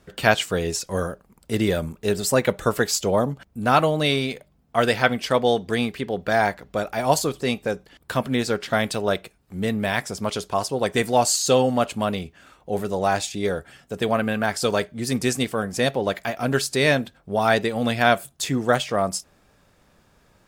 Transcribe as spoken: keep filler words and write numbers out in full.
catchphrase or idiom. It was like a perfect storm. Not only are they having trouble bringing people back, but I also think that companies are trying to like min-max as much as possible. Like they've lost so much money over the last year that they want to min-max. So like using Disney for example, like I understand why they only have two restaurants